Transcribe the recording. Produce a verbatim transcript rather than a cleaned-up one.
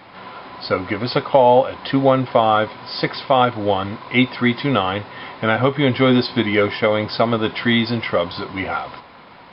So give us a call at two one five, six five one, eight three two nine, and I hope you enjoy this video showing some of the trees and shrubs that we have.